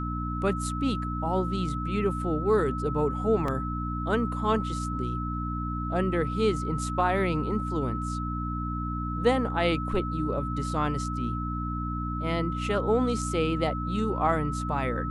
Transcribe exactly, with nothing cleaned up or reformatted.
but speak all these beautiful words about Homer unconsciously under his inspiring influence. Then I acquit you of dishonesty, and shall only say that you are inspired.